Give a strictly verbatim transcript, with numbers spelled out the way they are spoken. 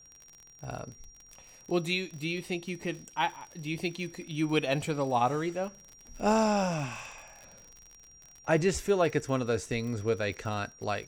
Um, well, do you do you think you could? I do you think you could, you would enter the lottery though? Ah, uh, I just feel like it's one of those things where they can't like